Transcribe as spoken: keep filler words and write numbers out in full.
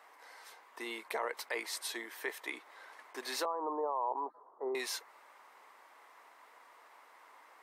the Garrett Ace two fifty. The design on the arms is